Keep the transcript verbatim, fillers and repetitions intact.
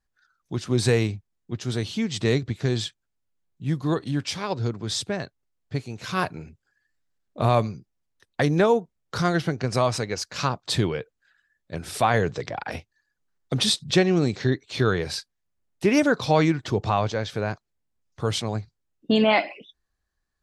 which was a which was a huge dig because you grew, your childhood was spent picking cotton. Um, I know Congressman Gonzalez, I guess, copped to it and fired the guy. I'm just genuinely cu- curious. Did he ever call you to apologize for that personally? He never.